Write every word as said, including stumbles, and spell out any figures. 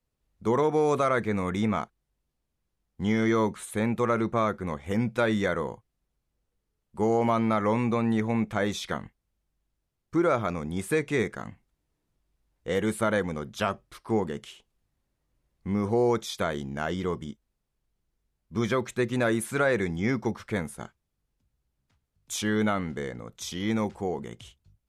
泥棒だらけのリマ。ニューヨークセントラルパークの変態野郎。傲慢なロンドン日本大使館。プラハの偽警官。エルサレムのジャップ攻撃。無法地帯ナイロビ。侮辱的なイスラエル入国検査。中南米の血の攻撃。